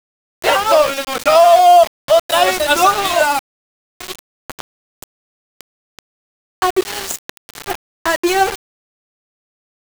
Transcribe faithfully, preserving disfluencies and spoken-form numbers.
¡No! ¡No! ¡Otra vez la salida! ¡Adiós! ¡Adiós!